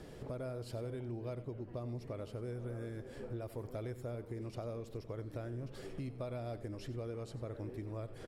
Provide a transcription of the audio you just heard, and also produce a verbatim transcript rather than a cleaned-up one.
para saber el lugar que ocupamos, para saber eh, la fortaleza que nos ha dado estos cuarenta años y para que nos sirva de base para continuar.